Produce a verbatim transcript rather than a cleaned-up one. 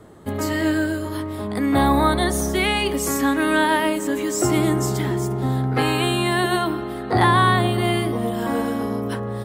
And I wanna see the sunrise of your sins, just me and you.